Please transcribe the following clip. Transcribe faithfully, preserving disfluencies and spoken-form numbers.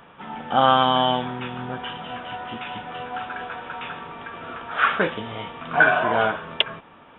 Um, freaking I just forgot.